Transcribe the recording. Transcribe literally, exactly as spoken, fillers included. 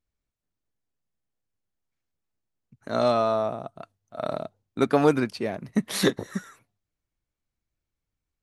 آه... آه... لوكا مودريتش يعني.